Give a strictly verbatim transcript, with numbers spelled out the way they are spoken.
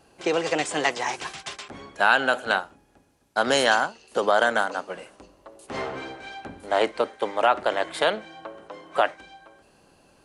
Cable का connection लग जाएगा। ध्यान रखना, हमें यहाँ दोबारा ना आना पड़े, नहीं तो तुम्हारा कनेक्शन कट।